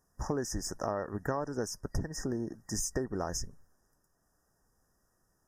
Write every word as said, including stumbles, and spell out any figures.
policies that are regarded as potentially destabilizing.